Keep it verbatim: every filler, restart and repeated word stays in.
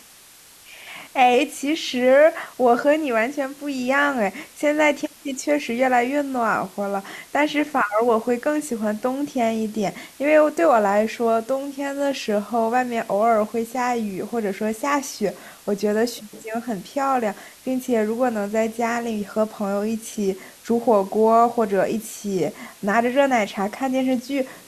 哎，其实我和你完全不一样哎。现在天气确实越来越暖和了，但是反而我会更喜欢冬天一点，因为对我来说，冬天的时候外面偶尔会下雨或者说下雪，我觉得雪景很漂亮，并且如果能在家里和朋友一起煮火锅，或者一起拿着热奶茶看电视剧，